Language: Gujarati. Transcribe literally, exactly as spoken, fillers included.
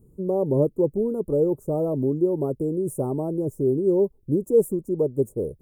માં મહત્વપૂર્ણ પ્રયોગશાળા મૂલ્યો માટેની સામાન્ય શ્રેણીઓ નીચે સૂચિબદ્ધ છે.